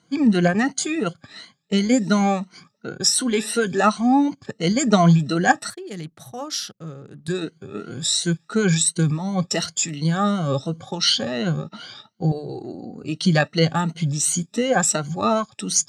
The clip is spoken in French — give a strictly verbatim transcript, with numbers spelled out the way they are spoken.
de la nature. Elle est dans, euh, sous les feux de la rampe, elle est dans l'idolâtrie, elle est proche euh, de euh, ce que justement Tertullien euh, reprochait euh, au, et qu'il appelait impudicité, à savoir tout ce